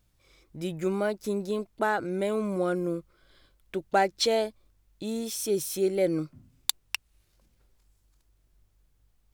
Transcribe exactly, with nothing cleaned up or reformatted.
Di dwuma kyingyim kpa memmuanu tukpache isesielenu.